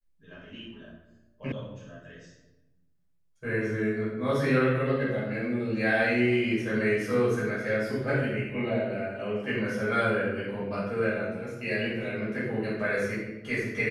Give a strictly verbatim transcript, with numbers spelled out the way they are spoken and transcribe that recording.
de la película. Por dos mucho la tres. Sí, sí, no, no, sí, yo recuerdo que también ya ahí se me hizo, se me hacía súper ridícula la, la última escena de, de combate de la tres, que ya literalmente como que parecía que, que